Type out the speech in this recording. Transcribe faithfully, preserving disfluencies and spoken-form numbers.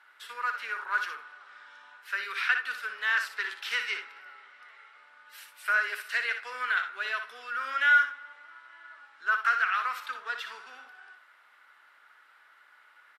صورة الرجل فيحدث الناس بالكذب فيفترقون ويقولون لقد عرفت وجهه